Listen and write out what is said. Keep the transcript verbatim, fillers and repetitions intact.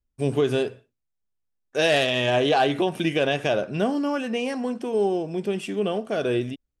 Com coisa. É, aí, aí complica, né, cara? Não, não, ele nem é muito, muito antigo, não, cara. Ele